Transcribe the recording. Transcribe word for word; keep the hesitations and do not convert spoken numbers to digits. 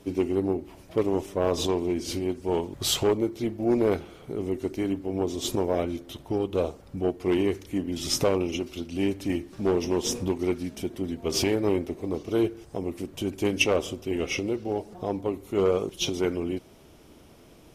Da gremo v prvo fazo v izvedbo vzhodne tribune, v kateri bomo zasnovali tako, da bo projekt, ki je bil zastavljen že pred leti, možnost dograditve tudi bazenov in tako naprej, ampak v tem času tega še ne bo, ampak čez eno leto.